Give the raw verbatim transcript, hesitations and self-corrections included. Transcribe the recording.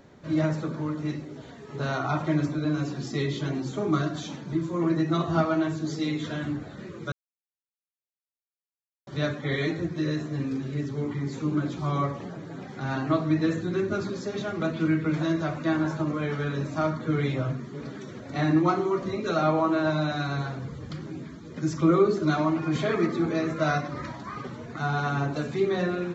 He has supported the Afghan Student Association so much. Before we did not have an association, but we have created this, and he is working so much hard, uh, not with the Student Association, but to represent Afghanistan very well in South Korea. And one more thing that I want to disclose and I want to share with you is that uh, the female